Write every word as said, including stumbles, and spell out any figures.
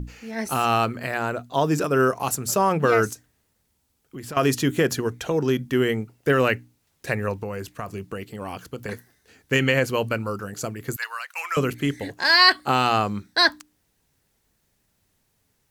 Yes. Um, and all these other awesome songbirds. Yes. We saw these two kids who were totally doing, they were like ten-year-old boys probably breaking rocks, but they they may as well have been murdering somebody because they were like, oh, no, there's people. Ah. Um,